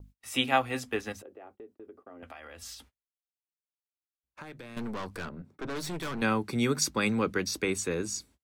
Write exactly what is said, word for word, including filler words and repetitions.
see how his business adapted to the coronavirus. Hi Ben, welcome. For those who don't know, can you explain what Bridge Space is?